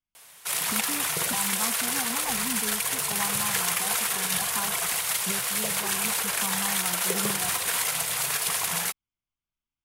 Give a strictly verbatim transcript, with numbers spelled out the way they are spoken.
Çünkü yani ben seviyorum ama bunun değişik olanlar var. Gerçekten daha zevkli yazarlamış insanlar var. Bilmiyorum.